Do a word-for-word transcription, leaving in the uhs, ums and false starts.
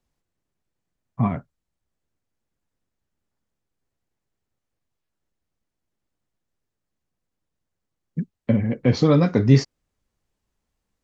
はい。えーえ、それはなんかディス